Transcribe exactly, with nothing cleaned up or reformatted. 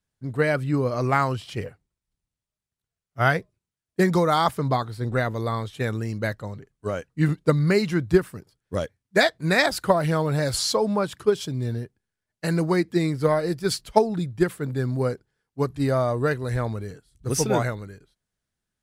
and grab you a, a lounge chair. All right? Then go to Offenbach's and grab a lounge chair and lean back on it. Right. You, the major difference. Right. That NASCAR helmet has so much cushion in it, and the way things are, it's just totally different than what, what the uh, regular helmet is, the listen football to, helmet is.